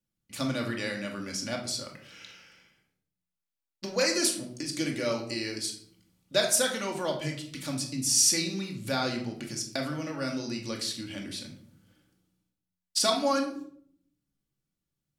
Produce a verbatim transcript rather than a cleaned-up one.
come in every day or never miss an episode. The way this is going to go is that second overall pick becomes insanely valuable because everyone around the league likes Scoot Henderson. Someone